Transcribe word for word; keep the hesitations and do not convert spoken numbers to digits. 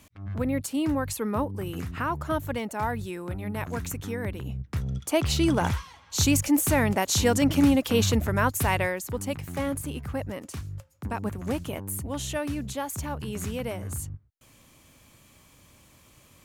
When your team works remotely, how confident are you in your network security? Take Sheila. She's concerned that shielding communication from outsiders will take fancy equipment. But with Wickets, we'll show you just how easy it is.